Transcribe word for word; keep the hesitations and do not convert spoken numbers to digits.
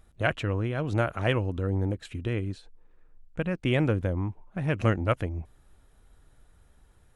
Naturally, I was not idle during the next few days, but at the end of them I had learnt nothing.